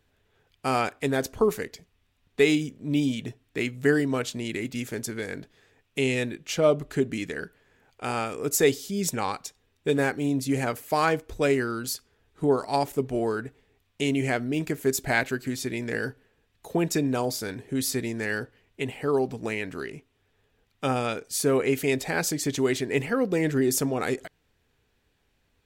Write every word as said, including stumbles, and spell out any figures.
Uh, and that's perfect. They need, they very much need a defensive end. And Chubb could be there. Uh, let's say he's not. Then that means you have five players who are off the board. And you have Minkah Fitzpatrick who's sitting there. Quentin Nelson who's sitting there. And Harold Landry. Uh, so a fantastic situation. And Harold Landry is someone I...